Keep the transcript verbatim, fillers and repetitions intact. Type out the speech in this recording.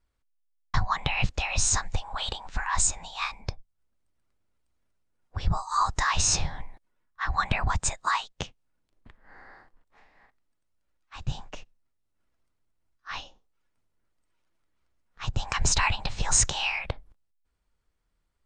I wonder if there is something waiting for us in the end. We will all die soon. I wonder what's it like. I think... I... I think I'm starting to feel scared.